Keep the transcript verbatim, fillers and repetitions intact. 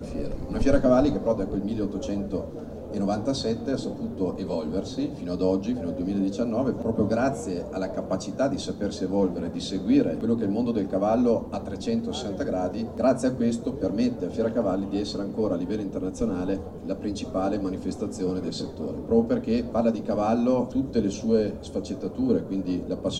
Fiera. Una fiera cavalli che però da quel milleottocentonovantasette ha saputo evolversi fino ad oggi, fino al duemiladiciannove, proprio grazie alla capacità di sapersi evolvere, di seguire quello che è il mondo del cavallo a trecentosessanta gradi. Grazie a questo permette a Fiera Cavalli di essere ancora a livello internazionale la principale manifestazione del settore, proprio perché parla di cavallo tutte le sue sfaccettature, quindi la passione